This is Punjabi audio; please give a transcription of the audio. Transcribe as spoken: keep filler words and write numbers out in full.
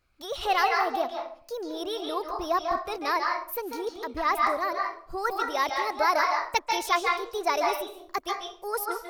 ਕੀ ਹੈਰਾਨ ਰਹਿ ਗਿਆ ਕਿ ਮੇਰੇ ਲੋਕਪ੍ਰਿਆ ਪੁੱਤਰ ਨਾਲ ਸੰਗੀਤ ਅਭਿਆਸ ਦੌਰਾਨ ਹੋਰ ਵਿਦਿਆਰਥੀਆਂ ਦੁਆਰਾ ਧੱਕੇਸ਼ਾਹੀ ਕੀਤੀ ਜਾ ਰਹੀ ਸੀ ਅਤੇ ਉਸ ਨੂੰ